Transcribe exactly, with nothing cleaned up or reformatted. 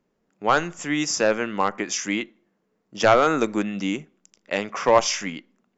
one three seven Market Street Jalan Legundi and Cross Street